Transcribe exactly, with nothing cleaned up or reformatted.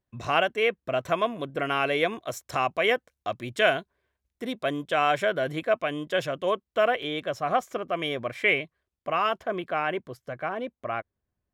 भारते प्रथमं मुद्रणालयम् अस्थापयत् अपि च त्रिपञ्चाशदधिकपञ्चशतोत्तरएकसहस्रतमे वर्षे प्राथमिकानि पुस्तकानि प्राक्